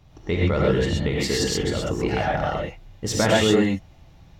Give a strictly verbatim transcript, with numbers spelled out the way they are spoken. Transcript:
big brothers and big sisters of the Lehigh Valley, especially